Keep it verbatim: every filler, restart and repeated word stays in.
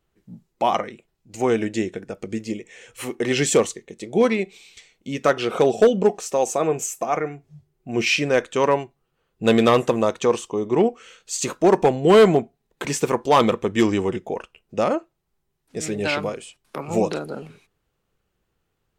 парой. Двое людей, когда победили в режиссерской категории. И также Хелл Холбрук стал самым старым мужчиной-актером, номинантом на актерскую игру. С тех пор, по-моему, Кристофер Пламмер побил его рекорд. Да? Если не да. ошибаюсь. По-моему, вот. да, да.